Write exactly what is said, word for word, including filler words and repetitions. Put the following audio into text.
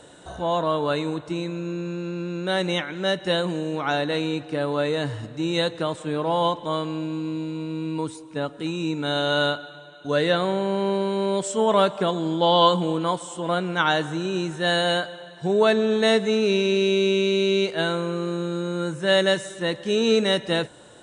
ويتم نعمته عليك ويهديك صراطا مستقيما وينصرك الله نصرا عزيزا هو الذي أنزل السكينة